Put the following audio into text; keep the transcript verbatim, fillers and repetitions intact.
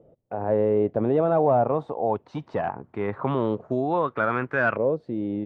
Ay, también le llaman agua de arroz o chicha, que es como un jugo claramente de arroz y